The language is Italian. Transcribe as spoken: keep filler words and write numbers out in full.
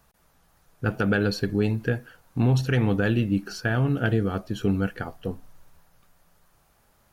La tabella seguente mostra i modelli di Xeon arrivati sul mercato.